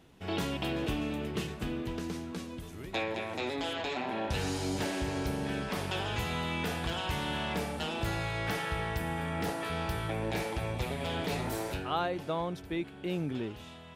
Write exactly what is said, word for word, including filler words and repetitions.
I don't speak English.